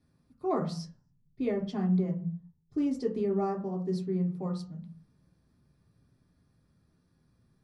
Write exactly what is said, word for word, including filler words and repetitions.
Of course, Pierre chimed in, pleased at the arrival of this reinforcement.